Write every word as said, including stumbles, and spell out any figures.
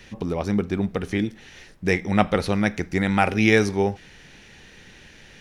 pues le vas a invertir un perfil de una persona que tiene más riesgo.